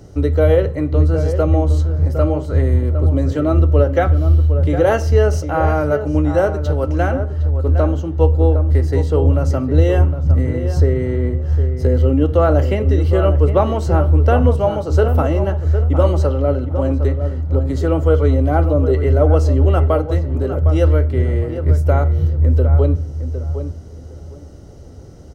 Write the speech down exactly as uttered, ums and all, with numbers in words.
de caer. Entonces estamos estamos eh, pues mencionando por acá que gracias a la comunidad de Chahuatlán contamos un poco que se hizo una asamblea, eh, se, se reunió toda la gente y dijeron pues vamos a juntarnos, vamos a hacer faena y vamos a arreglar el puente. Lo que hicieron fue rellenar donde el agua se llevó una parte de la tierra que está entre el puente